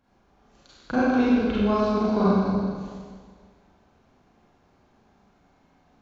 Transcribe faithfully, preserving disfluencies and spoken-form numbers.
как лепят у вас буханку